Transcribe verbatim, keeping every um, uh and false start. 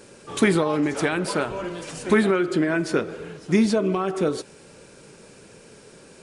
Please allow me to answer. Please allow me to answer. These are matters